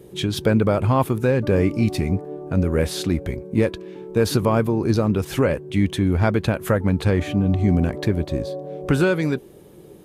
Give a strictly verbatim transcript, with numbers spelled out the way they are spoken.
Creatures spend about half of their day eating and the rest sleeping, yet their survival is under threat due to habitat fragmentation and human activities. Preserving the